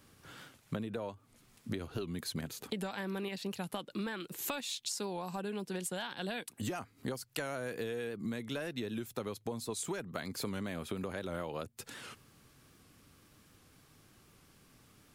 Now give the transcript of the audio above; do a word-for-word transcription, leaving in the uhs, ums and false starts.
Men idag, vi har hur mycket som helst. Idag är manegen krattad. Men först så har du något du vill säga, eller hur? Ja, jag ska eh, med glädje lyfta vår sponsor Swedbank som är med oss under hela året.